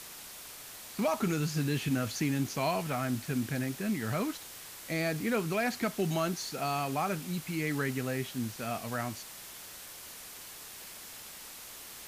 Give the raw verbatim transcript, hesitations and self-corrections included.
Welcome to this edition of Seen and Solved. I'm Tim Pennington, your host. And, you know, the last couple months, uh, a lot of E P A regulations uh, around